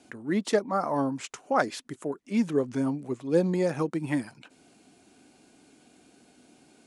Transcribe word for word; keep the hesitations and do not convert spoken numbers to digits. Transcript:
to reach at my arms twice before either of them would lend me a helping hand.